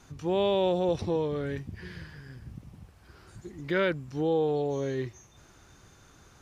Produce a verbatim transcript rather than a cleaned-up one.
boy. Good boy.